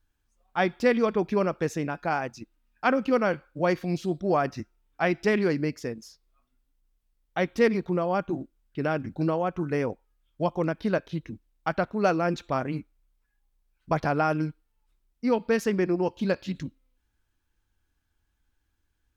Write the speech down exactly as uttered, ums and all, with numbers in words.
I tell you, hata ukiwa na pesa inakaa aje. Hata ukiwa na wife msupu aje. I tell you, it makes sense. I tell you, kuna watu, kinadi, kuna watu leo, wako na kila kitu. Atakula lunch Paris, but halali. Hiyo pesa imenunua kila kitu.